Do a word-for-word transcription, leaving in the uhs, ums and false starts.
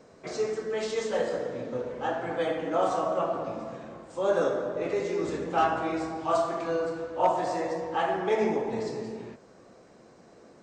Since the precious lives of people and prevent loss of property. Further, it is used in factories, hospitals, offices and in many more places.